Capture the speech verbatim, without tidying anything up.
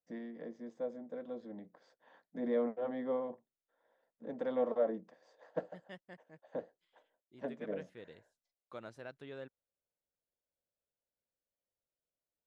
Sí, ahí sí estás entre los únicos. Diría un amigo, entre los raritos. ¿Y tú qué Mentiras. prefieres? ¿Conocer a tu yo del